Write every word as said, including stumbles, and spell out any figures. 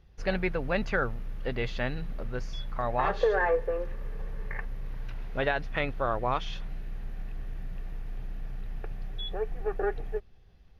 It's gonna be the winter edition of this car wash. Authorizing. My dad's paying for our wash. Thank you for purchasing.